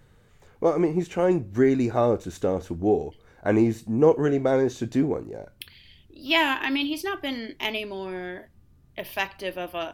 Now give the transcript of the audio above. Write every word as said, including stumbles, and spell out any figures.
Well, I mean, he's trying really hard to start a war, and he's not really managed to do one yet. Yeah, I mean, he's not been any more effective of a